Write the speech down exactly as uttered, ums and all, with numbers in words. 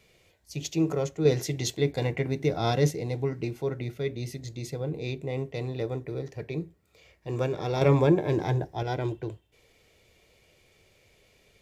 sixteen cross two L C D display connected with the R S enabled D four, D five, D six, D seven, eight, nine, ten, eleven, twelve, thirteen, and one alarm one and an alarm two.